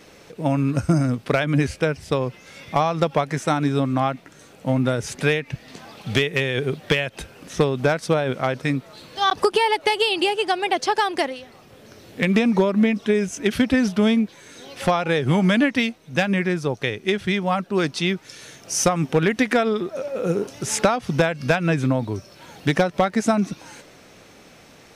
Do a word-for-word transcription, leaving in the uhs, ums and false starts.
on Prime Minister, so all the Pakistanis are not on the straight path. So that's why I think. तो आपको क्या लगता है कि इंडिया की गवर्नमेंट अच्छा काम कर रही है? Indian government is, if it is doing for uh, humanity, then it is okay. If we want to achieve some political uh, stuff, that then is no good, because Pakistan